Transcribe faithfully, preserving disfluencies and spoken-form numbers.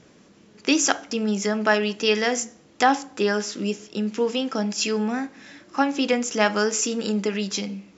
this optimism by retailers dovetails with improving consumer confidence levels seen in the region